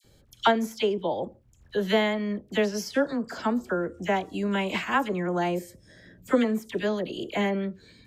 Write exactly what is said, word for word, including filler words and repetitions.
unstable, then there's a certain comfort that you might have in your life from instability. And